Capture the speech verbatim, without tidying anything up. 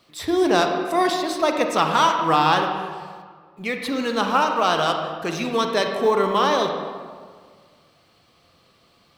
Tune up, first, just like it's a hot rod, you're tuning the hot rod up because you want that quarter mile